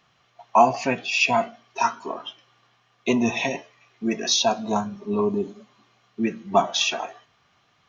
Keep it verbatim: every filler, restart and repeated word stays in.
Alfred shot Tucker in the head with a shotgun loaded with buckshot.